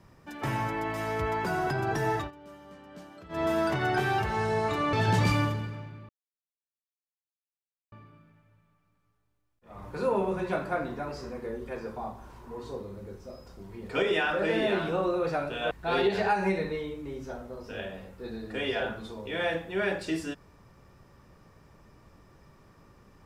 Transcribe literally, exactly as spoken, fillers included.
可是我很想看你当时那个一开始画魔兽的那个照图片。可以啊，可以啊。以后我想，啊，有些暗黑的那那一张都是。对对对对。可以啊，不错。因为因为其实。